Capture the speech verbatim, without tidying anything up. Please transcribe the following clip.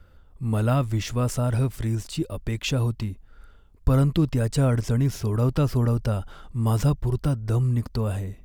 मला विश्वासार्ह फ्रीजची अपेक्षा होती, परंतु त्याच्या अडचणी सोडवता सोडवता माझा पुरता दम निघतो आहे.